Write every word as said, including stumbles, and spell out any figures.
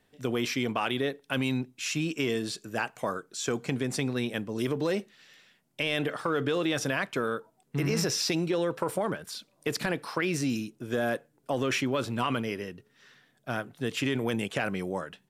the way she embodied it. I mean, she is that part so convincingly and believably. And her ability as an actor, mm-hmm. it is a singular performance. It's kind of crazy that although she was nominated, uh, that she didn't win the Academy Award.